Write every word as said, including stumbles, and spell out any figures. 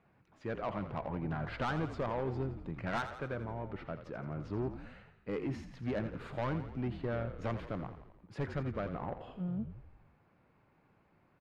Sie hat auch ein paar Originalsteine zu Hause. Den Charakter der Mauer beschreibt sie einmal so: Er ist wie ein freundlicher, sanfter Mann. Sex haben die beiden auch. Mhm.